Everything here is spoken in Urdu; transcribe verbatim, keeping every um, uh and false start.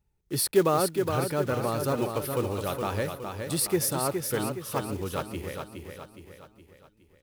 اس کے بعد گھر کا دروازہ مقفل ہو جاتا ہے، جس کے ساتھ فلم ختم ہو جاتی ہے۔